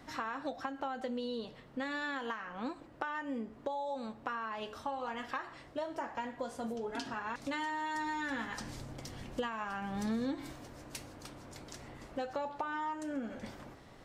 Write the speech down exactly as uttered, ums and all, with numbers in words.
ค่ะหกขั้นตอนจะมีหน้าหลังปั้นโป้งปลายคอนะคะเริ่มจากการกดสบู่นะคะหน้าหลังแล้วก็ปั้น